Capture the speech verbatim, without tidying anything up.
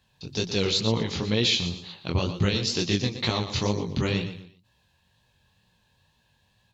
that there is no information about brains that didn't come from a brain.